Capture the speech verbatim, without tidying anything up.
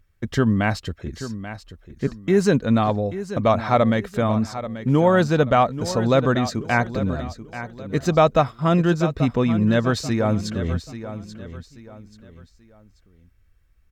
Picture masterpiece. Picture masterpiece. It isn't a novel isn't about how to make films, to make nor films, is it about the celebrities who act in them. It's about the hundreds of people you never see on screen.